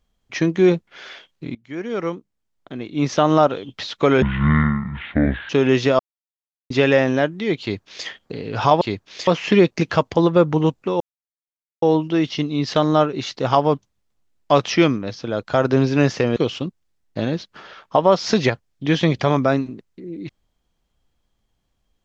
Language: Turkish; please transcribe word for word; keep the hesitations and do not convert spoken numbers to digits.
Çünkü e, görüyorum hani insanlar psikoloji söyleci inceleyenler diyor ki e, hava ki hava sürekli kapalı ve bulutlu olduğu için insanlar işte hava atıyorum mesela Karadeniz'ine seviyorsun. Yani hava sıcak. Diyorsun ki tamam ben